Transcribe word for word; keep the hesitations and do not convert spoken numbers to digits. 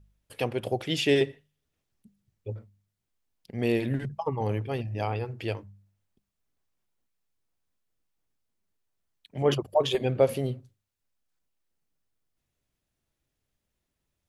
truc un peu trop cliché. Mais Lupin, non, Lupin, il n'y a rien de pire. Moi, je crois que j'ai même pas fini.